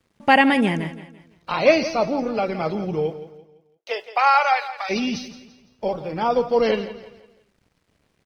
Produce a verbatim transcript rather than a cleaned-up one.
para mañana. A esa burla de Maduro, que para el país ordenado por él,